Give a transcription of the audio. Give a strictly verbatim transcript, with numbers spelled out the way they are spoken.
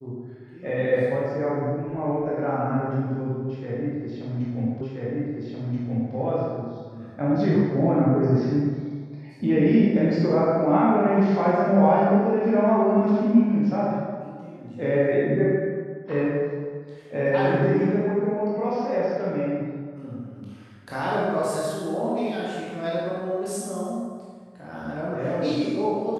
Que Eh, isso? Pode ser alguma outra granada de um produto de ferrite, que eles chamam de compo de ferrite, que eles chamam de compósitos, é um Hum. zircônio, uma coisa assim. E Sim. aí é misturado com água, né, e faz a moagem para poder virar uma lama fininha, sabe. Entendi. Eh, e de é, eh, Cara, e daí depois tem um outro processo também. Uhum. Cara, um processo longo, hein, achei que não era tão longo assim não. Caramba. É, ué. E o outra